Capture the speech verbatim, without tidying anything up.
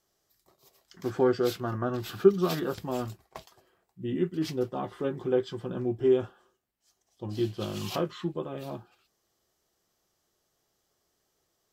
Bevor ich euch meine Meinung zum Film sage, erstmal wie üblich in der Dark Frame Collection von M O P. Darum geht es einem Halbschuber daher.